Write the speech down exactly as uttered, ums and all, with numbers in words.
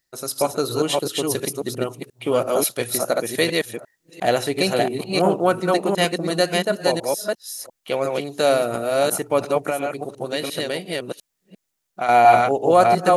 essas portas rústicas, quando você pinta de branco, que a superfície está perfeita, aí ela fica essa linha. Uma tinta que eu te recomendo é a tinta Pops, que é uma tinta, você pode dar para ela com componente também, a, ou a tinta